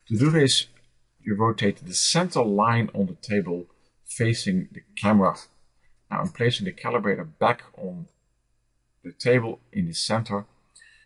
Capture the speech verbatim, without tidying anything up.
To do this, you rotate the center line on the table facing the camera. Now I'm placing the calibrator back on the table in the center.